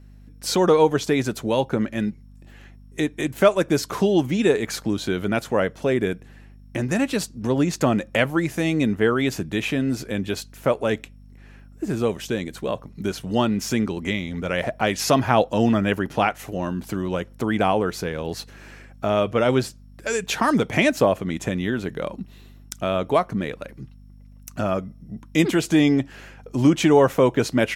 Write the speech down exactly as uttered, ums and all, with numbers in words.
sort of overstays its welcome, and it, it felt like this cool Vita exclusive, and that's where I played it. And then it just released on everything in various editions, and just felt like this is overstaying its welcome. This one single game that I I somehow own on every platform through like three dollar sales. Uh, but I was it charmed the pants off of me ten years ago. Uh, Guacamelee, uh, interesting luchador focused Metroid.